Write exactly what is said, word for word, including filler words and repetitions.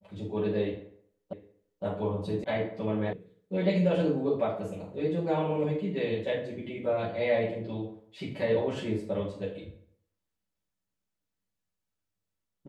কিছু করে দেয়, তারপর হচ্ছে তোমার ম্যাথ, তো এটা কিন্তু আসলে গুগল পারতেছে না। তো এই জন্য আমার মনে হয় কি যে চ্যাট জিপিটি বা এআই কিন্তু শিক্ষায় অবশ্যই ইউজ করা উচিত আর কি।